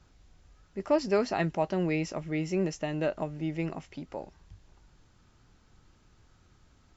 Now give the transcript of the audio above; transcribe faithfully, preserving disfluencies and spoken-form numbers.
because those are important ways of raising the standard of living of people